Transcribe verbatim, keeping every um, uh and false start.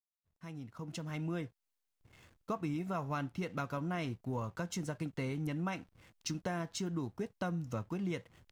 hai nghìn không trăm hai mươi. Góp ý và hoàn thiện báo cáo này của các chuyên gia kinh tế nhấn mạnh chúng ta chưa đủ quyết tâm và quyết liệt